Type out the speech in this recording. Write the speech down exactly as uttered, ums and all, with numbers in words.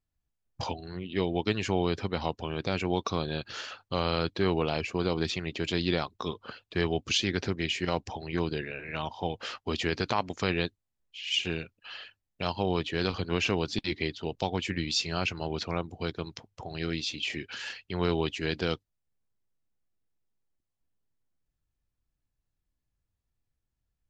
朋友，我跟你说，我有特别好朋友，但是我可能，呃，对我来说，在我的心里就这一两个。对，我不是一个特别需要朋友的人，然后我觉得大部分人是，然后我觉得很多事我自己可以做，包括去旅行啊什么，我从来不会跟朋朋友一起去，因为我觉得